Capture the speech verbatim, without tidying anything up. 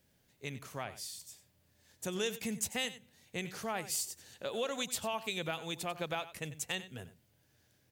in Christ, to live content in Christ. What are we talking about when we talk about contentment?